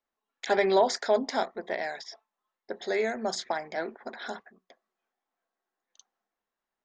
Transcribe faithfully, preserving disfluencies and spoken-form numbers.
Having lost contact with the Earth, the player must find out what happened.